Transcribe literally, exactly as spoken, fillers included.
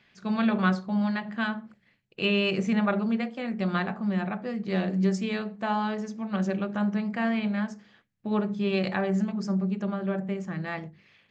Es como lo más común acá. Eh, sin embargo, mira que en el tema de la comida rápida, yo, yo sí he optado a veces por no hacerlo tanto en cadenas, porque a veces me gusta un poquito más lo artesanal.